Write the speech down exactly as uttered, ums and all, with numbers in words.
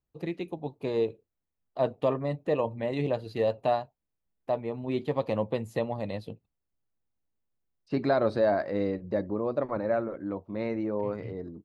crítico porque actualmente los medios y la sociedad está también muy hecha para que no pensemos en eso. Sí, claro, o sea, eh, de alguna u otra manera lo- los medios, el,